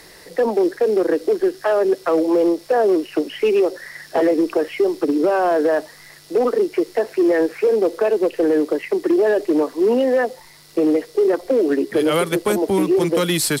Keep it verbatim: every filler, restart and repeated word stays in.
Están buscando recursos, han aumentado el subsidio a la educación privada. Bullrich está financiando cargos en la educación privada que nos niega en la escuela pública. A ver, después puntualice.